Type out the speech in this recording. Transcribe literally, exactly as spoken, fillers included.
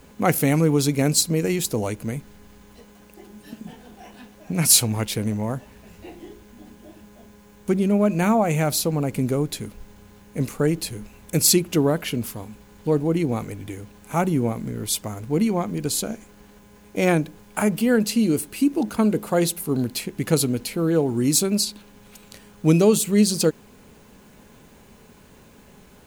My family was against me. They used to like me. Not so much anymore. But you know what? Now I have someone I can go to and pray to and seek direction from. Lord, what do you want me to do? How do you want me to respond? What do you want me to say? And I guarantee you, if people come to Christ for because of material reasons, when those reasons are